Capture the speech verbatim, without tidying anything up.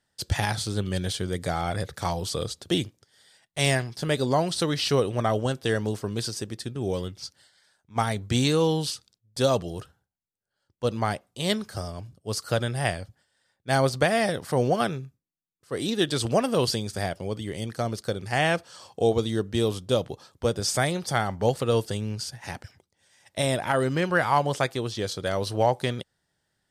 as pastors and ministers that God had caused us to be. And to make a long story short, when I went there and moved from Mississippi to New Orleans, my bills doubled, but my income was cut in half. Now, it's bad for one, for either just one of those things to happen, whether your income is cut in half or whether your bills double. But at the same time, both of those things happen. And I remember it almost like it was yesterday. I was walking